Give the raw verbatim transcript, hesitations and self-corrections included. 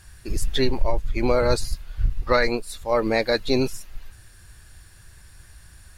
A stream of humorous drawings for magazines.